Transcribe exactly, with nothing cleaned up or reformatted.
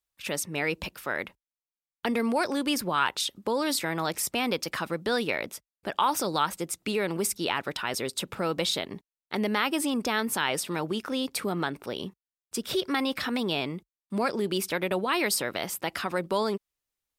actress Mary Pickford. Under Mort Luby's watch, Bowler's Journal expanded to cover billiards, but also lost its beer and whiskey advertisers to Prohibition, and the magazine downsized from a weekly to a monthly. To keep money coming in, Mort Luby started a wire service that covered bowling